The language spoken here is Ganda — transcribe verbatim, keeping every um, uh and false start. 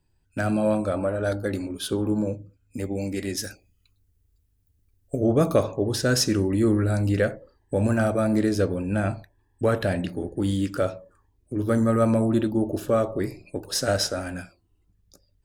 n'amawanga amalala agali mu luso olumu ne Bungereza. Obubaka obusaasira oli olulangira wamu n'Abangereza bonna bwatandika okuyiika oluvannyuma lw'amawulire g'okufa kwe okusaasaana.